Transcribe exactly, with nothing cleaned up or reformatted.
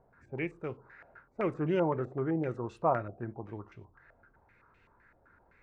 sredstev, saj ocenjujemo, da Slovenija zaostaja na tem področju.